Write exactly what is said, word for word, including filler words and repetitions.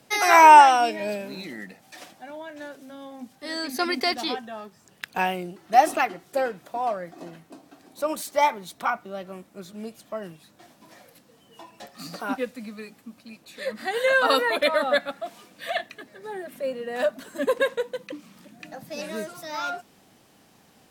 Oh, that's weird. I don't want no no. Ew, somebody touch it. I. That's like a third paw right there. Someone stab it, just pop it like on those mixed sperms. You have to give it a complete trim. I know. All the way around. I'm gonna fade it up. I'll fade on the side.